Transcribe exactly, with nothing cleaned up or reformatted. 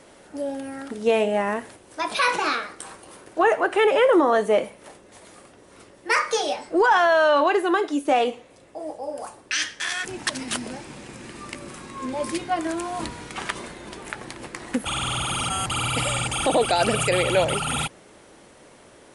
Yeah. Yeah. My papa. What what kind of animal is it? Monkey. Whoa! What does a monkey say? Oh, oh. Oh God, that's gonna be annoying.